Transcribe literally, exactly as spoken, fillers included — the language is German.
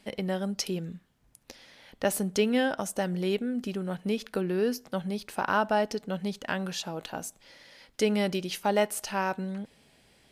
inneren Themen. Das sind Dinge aus deinem Leben, die du noch nicht gelöst, noch nicht verarbeitet, noch nicht angeschaut hast. Dinge, die dich verletzt haben,